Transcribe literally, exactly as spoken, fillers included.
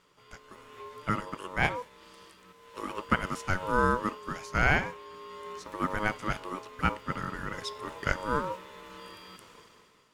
Orang beriman kewajiban atas aku berpuasa sebagaimana telah diwajibkan kepada orang-orang sebelum kamu.